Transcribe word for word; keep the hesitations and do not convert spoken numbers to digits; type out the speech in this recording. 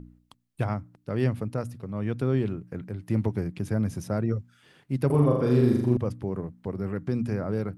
Ya, está bien, fantástico. No, yo te doy el, el- el tiempo que, que sea necesario y te vuelvo a pedir disculpas por, por de repente haber